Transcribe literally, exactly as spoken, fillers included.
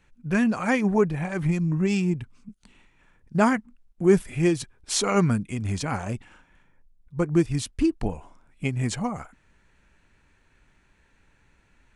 then I would have him read, not with his sermon in his eye, but with his people in his heart.